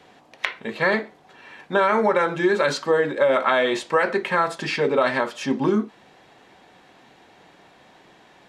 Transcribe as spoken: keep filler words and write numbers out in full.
Okay. Now what I'm doing is I squared, uh, I spread the cards to show that I have two blue.